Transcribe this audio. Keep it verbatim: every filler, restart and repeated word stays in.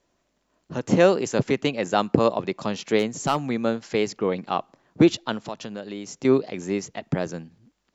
Her tale is a fitting example of the constraints some women faced growing up, which unfortunately still exist at present.